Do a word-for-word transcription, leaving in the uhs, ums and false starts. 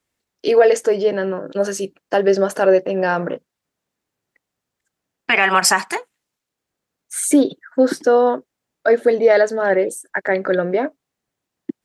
Igual estoy llena, no, no sé si tal vez más tarde tenga hambre. ¿Pero almorzaste? Sí, justo hoy fue el Día de las Madres acá en Colombia